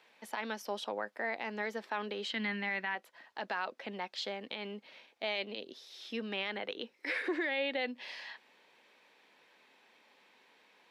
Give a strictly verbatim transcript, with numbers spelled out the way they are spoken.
I'm a social worker, and there's a foundation in there that's about connection and and humanity, right? And